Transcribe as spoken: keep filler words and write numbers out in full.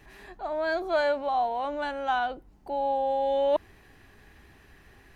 มันเคยบอกว่ามันรักกู